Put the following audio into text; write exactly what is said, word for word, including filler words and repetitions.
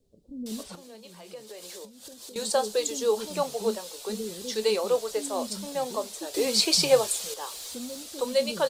성면이 발견된 후 뉴사우스웨일즈 환경보호당국은 주내 여러 곳에서 성면 검사를 실시해왔습니다. 돔 레미